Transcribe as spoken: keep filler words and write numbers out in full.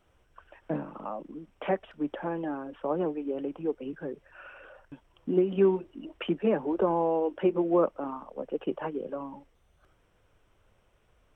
誒 tax return 啊，所有嘅嘢你都要俾佢。你要 prepare 好多 paperwork 啊，或者其他嘢咯。